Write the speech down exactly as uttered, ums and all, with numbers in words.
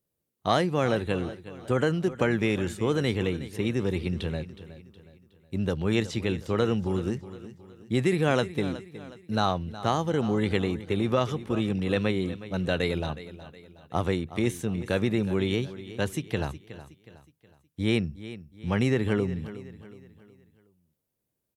ஆய்வாளர்கள் தொடர்ந்து பல்வேறு சோதனைகளை செய்து வருகின்றனர். இந்த முயற்சிகள் தொடரும் போது எதிர்காலத்தில் நாம் தாவர மொழிகளை தெளிவாக புரியும் நிலைமையை வந்தடையலாம். அவை பேசும் கவிதை மொழியை ரசிக்கலாம். ஏன் மனிதர்களும்